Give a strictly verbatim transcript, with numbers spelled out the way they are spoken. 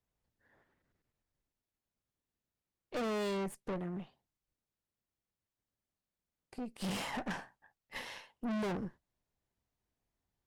Eh, espérame. ¿Qué queda? No.